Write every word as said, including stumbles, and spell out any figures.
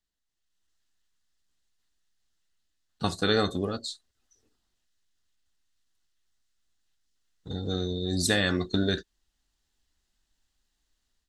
أفضلية وتبرات. آه، إزاي يعني كل.